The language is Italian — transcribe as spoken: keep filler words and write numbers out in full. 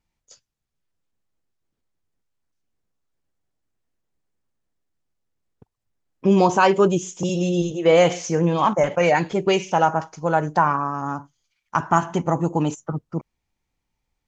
Un mosaico di stili diversi, ognuno, vabbè, poi anche questa è la particolarità, a parte proprio come struttura.